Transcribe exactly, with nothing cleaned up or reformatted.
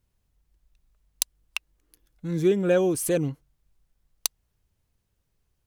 Nzwing leo senu.